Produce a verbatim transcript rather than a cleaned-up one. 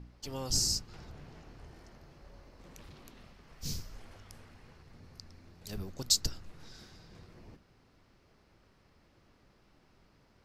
いきます。やべ、怒っちゃった。